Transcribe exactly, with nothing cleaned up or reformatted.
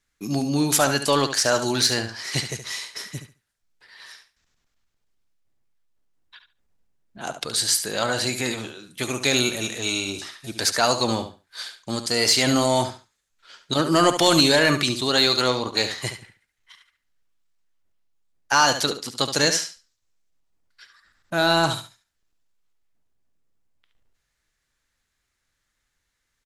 Muy, muy fan de todo lo que sea dulce. Ah, pues este, ahora sí que yo creo que el, el, el, el pescado, como, como te decía, no, no, no lo puedo ni ver en pintura, yo creo, porque. Ah, ¿top top tres? Ah,